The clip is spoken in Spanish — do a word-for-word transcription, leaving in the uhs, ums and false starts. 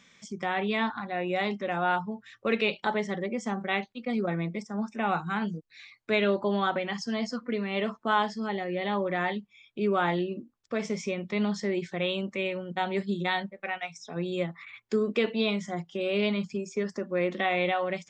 universitaria a la vida del trabajo, porque a pesar de que sean prácticas, igualmente estamos trabajando, pero como apenas son esos primeros pasos a la vida laboral, igual pues se siente, no sé, diferente, un cambio gigante para nuestra vida. ¿Tú qué piensas? ¿Qué beneficios te puede traer ahora esta